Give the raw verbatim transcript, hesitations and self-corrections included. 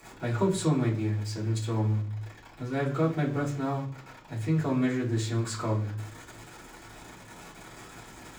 I hope so, my dear, said Mister Omer. As I have got my breath now, I think I'll measure this young scholar.